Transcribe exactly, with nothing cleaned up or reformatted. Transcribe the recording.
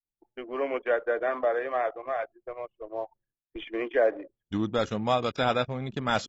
گفتگو رو مجددا برای مردم عزیز ما شما پیش بینی کردید. درود بر شما. ما البته هدفمون اینه که